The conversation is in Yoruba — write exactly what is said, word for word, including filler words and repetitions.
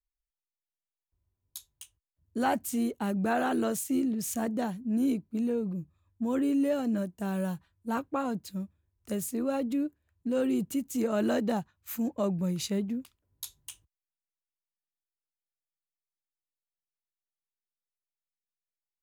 Láti Àgbárá lọ sí Lùsádà ní ìpínlẹ̀ Ògùn, mórí lé ọ̀nà tààrà lápá ọ̀tún, tẹ̀síwájú lórí títí ọlọ́dà fún ọgbọ̀n ìṣẹ́jú.